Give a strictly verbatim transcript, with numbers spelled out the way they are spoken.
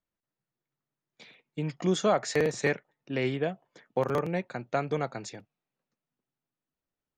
Incluso accede ser leída por Lorne cantando una canción.